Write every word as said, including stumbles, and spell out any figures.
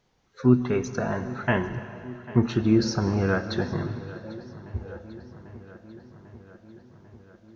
Food taster and friend introduced Samira to him.